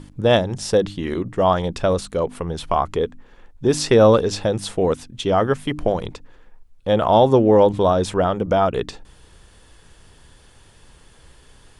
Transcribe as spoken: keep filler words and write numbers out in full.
"Then," said Hugh, drawing a telescope from his pocket, "this hill is henceforth Geography Point, and all the world lies round about it."